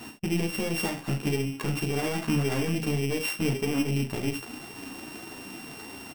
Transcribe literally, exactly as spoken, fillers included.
Iglesia de Santa Fe, considerada como la única iglesia de tema militarista.